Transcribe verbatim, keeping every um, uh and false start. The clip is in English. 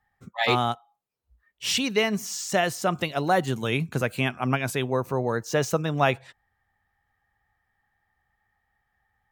Right. Uh, she then says something allegedly, because I can't, I'm not going to say word for word, says something like,